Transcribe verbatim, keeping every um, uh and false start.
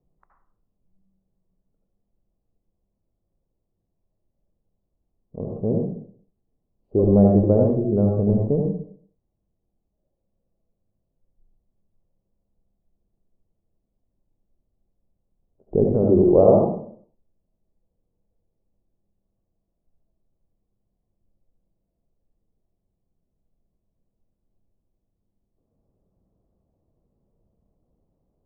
Okay, so my device is now connected. It takes a little while.